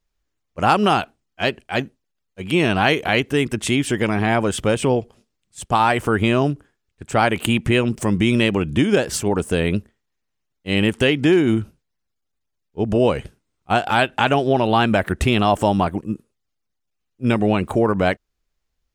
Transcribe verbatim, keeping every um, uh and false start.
But I'm not. I, I again, I, I think the Chiefs are going to have a special spy for him to try to keep him from being able to do that sort of thing. And if they do, oh boy, I, I, I don't want a linebacker teeing off on my number one quarterback.